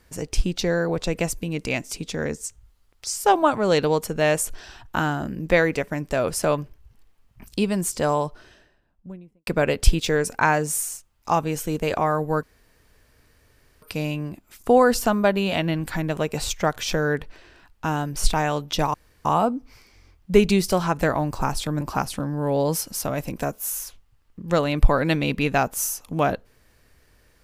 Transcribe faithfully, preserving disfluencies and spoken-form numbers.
as a teacher, which I guess being a dance teacher is somewhat relatable to this. Um, very different though. So even still, when you think about it, teachers, as obviously they are working for somebody and in kind of like a structured um, style job, they do still have their own classroom and classroom rules. So I think that's really important. And maybe that's what